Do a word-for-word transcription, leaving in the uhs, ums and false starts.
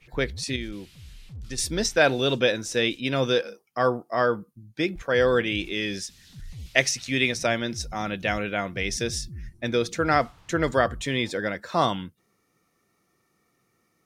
quick to dismiss that a little bit and say, you know, the our our big priority is executing assignments on a down-to-down basis, and those turn up, turnover opportunities are going to come.